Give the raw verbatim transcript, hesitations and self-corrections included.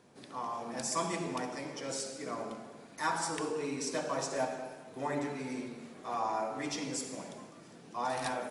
Um, and some people might think just, you know, absolutely step by step going to be uh, reaching this point. I have